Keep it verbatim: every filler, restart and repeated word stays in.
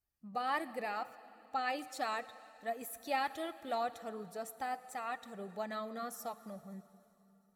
Bar graph, pie chart र scatter प्लटहरू जस्ता चार्टहरू बनाउन सक्नुहुन्छ।